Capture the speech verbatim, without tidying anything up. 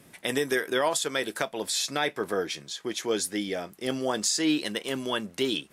And then they're, they're also made a couple of sniper versions, which was the uh, M one C and the M one D.